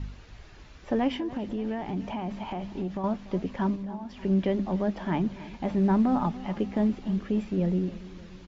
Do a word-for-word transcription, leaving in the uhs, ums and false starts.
Selection criteria and tests have evolved to become more stringent over time as the number of applicants increase yearly.